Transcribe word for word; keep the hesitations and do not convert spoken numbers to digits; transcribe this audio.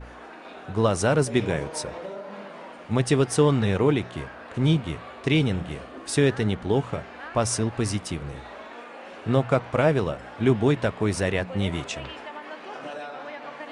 Глаза разбегаются. Мотивационные ролики, книги, тренинги – все это неплохо, посыл позитивный. Но, как правило, любой такой заряд не вечен.